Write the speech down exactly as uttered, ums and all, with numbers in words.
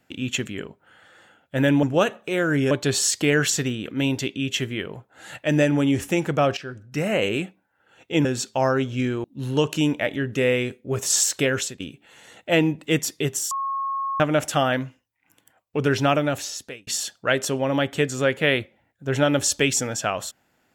each of you? And then what area, what does scarcity mean to each of you? And then when you think about your day, is are you looking at your day with scarcity? And it's it's have enough time, or there's not enough space, right? So one of my kids is like, hey, there's not enough space in this house.